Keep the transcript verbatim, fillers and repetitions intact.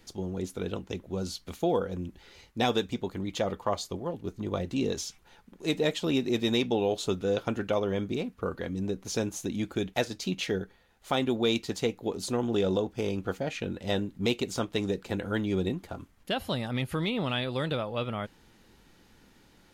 in ways that I don't think was before. And now that people can reach out across the world with new ideas, it actually, it, it enabled also the one hundred dollar M B A program in the, the sense that you could, as a teacher, find a way to take what's normally a low-paying profession and make it something that can earn you an income. Definitely. I mean, for me, when I learned about webinars,